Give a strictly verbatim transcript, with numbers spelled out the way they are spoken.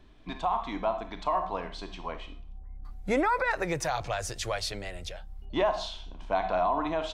to talk to you about the guitar player situation. You know about the guitar player situation, manager? Yes. In fact, I already have